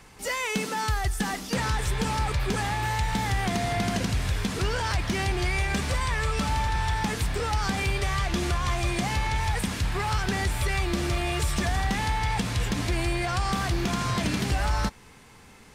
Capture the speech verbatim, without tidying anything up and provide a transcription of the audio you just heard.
Demons that just won't quit. I can hear their words clawing at my ears, promising me strength beyond my thoughts.